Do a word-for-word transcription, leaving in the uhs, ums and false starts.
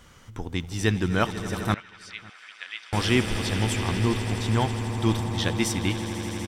pour des dizaines de meurtres, certains à l'étranger, potentiellement sur un autre continent, d'autres déjà décédés.